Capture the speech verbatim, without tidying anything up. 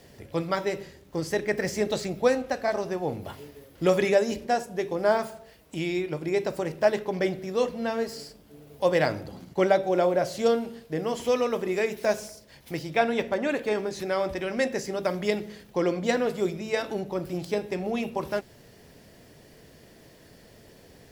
con, más de, con cerca de trescientos cincuenta carros de bomba. Los brigadistas de CONAF y los brigadistas forestales con veintidós naves operando, con la colaboración de no solo los brigadistas mexicanos y españoles que hemos mencionado anteriormente, sino también colombianos y hoy día un contingente muy importante